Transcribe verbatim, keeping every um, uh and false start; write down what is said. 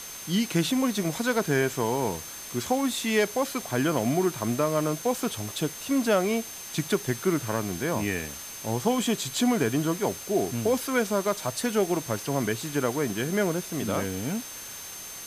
이 게시물이 지금 화제가 돼서 그 서울시의 버스 관련 업무를 담당하는 버스 정책 팀장이 직접 댓글을 달았는데요. 예. 어, 서울시에 지침을 내린 적이 없고 음. 버스 회사가 자체적으로 발송한 메시지라고 이제 해명을 했습니다. 네.